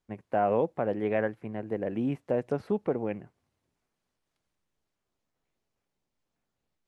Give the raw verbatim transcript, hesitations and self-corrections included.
conectado para llegar al final de la lista. Está súper buena.